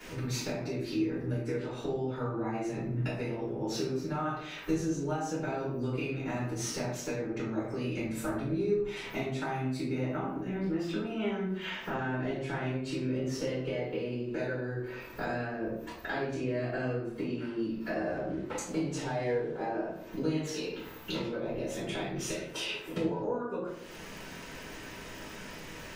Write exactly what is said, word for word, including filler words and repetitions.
perspective here. Like there's a whole horizon available. So it's not, this is less about looking at the steps that are directly in front of you and trying to get, oh, there's Mister Man, um, and trying to instead get a better uh, idea of the um, entire uh, landscape, is what I guess I'm trying to say. For Oracle